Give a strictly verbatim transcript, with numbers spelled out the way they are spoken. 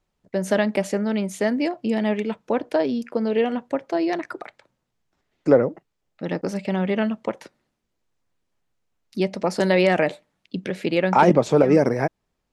Pensaron que haciendo un incendio iban a abrir las puertas y cuando abrieron las puertas iban a escapar, po. Claro. Pero la cosa es que no abrieron las puertas. Y esto pasó en la vida real. Y prefirieron que Ay, le pasó la vida pusieran, real.